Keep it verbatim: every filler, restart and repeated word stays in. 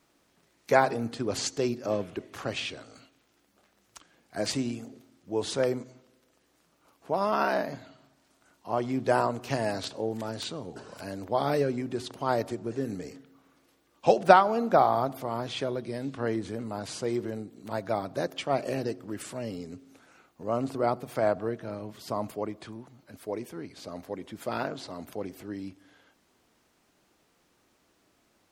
got into a state of depression. As he will say, "Why are you downcast, O my soul? And why are you disquieted within me? Hope thou in God, for I shall again praise him, my Savior and my God." That triadic refrain runs throughout the fabric of Psalm forty-two and forty-three. Psalm forty-two five, Psalm forty-three